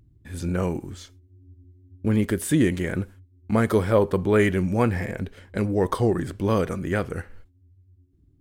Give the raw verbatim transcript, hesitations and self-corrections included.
his nose. When he could see again, Michael held the blade in one hand and wore Corey's blood on the other.